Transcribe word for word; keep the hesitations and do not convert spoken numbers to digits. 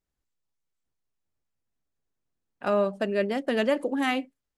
Ờ, phần gần nhất, phần gần nhất cũng hay.